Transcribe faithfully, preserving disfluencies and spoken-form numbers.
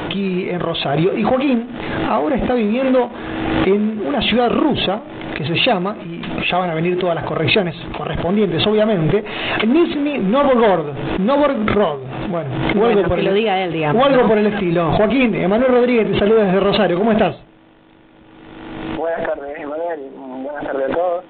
aquí en Rosario. Y Joaquín ahora está viviendo en una ciudad rusa que se llama, y ya van a venir todas las correcciones correspondientes obviamente, Nizhny Novgorod, Novgorod, bueno, o bueno, algo por que el, lo diga él, digamos, o algo ¿no? por el estilo. Joaquín, Emanuel Rodríguez te saluda desde Rosario, ¿cómo estás? Buenas tardes, Emanuel, buenas tardes a todos.